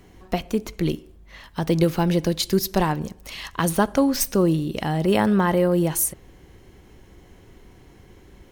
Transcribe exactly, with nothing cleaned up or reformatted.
Petit Pli. A teď doufám, že to čtu správně. A za tou stojí Rian Mario Jase.